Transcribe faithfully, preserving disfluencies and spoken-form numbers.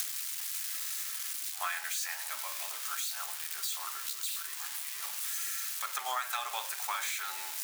my understanding of other personality disorders is pretty remedial. But the more I thought about the question,